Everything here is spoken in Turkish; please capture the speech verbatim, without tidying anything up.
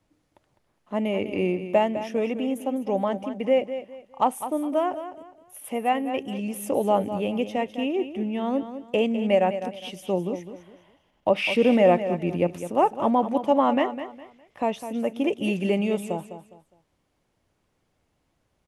Hani e, ben şöyle bir insanın romantik bir de aslında seven ve ilgisi olan yengeç erkeği dünyanın en meraklı kişisi olur. Aşırı meraklı bir yapısı var ama bu tamamen karşısındakiyle ilgileniyorsa.